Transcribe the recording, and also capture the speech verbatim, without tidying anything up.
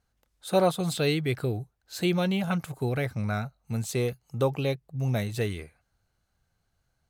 सरासनस्रायै बेखौ सैमानि हान्थुखौ रायखांना मोनसे 'डगलेग' बुंनाय जायो।